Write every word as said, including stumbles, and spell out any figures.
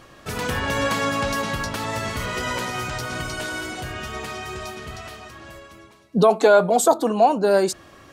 Donc, euh, bonsoir tout le monde.